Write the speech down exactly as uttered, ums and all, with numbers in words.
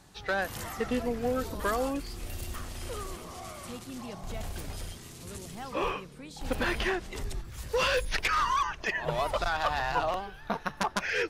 Strat, it didn't work, bros. Taking the objective. A little help would be appreciated. The backhand. Let's go, dude. What the hell?